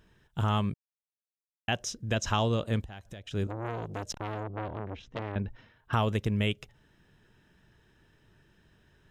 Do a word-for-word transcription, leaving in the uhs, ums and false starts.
Um, that's that's how they'll impact actually the world. That's how they'll understand how they can make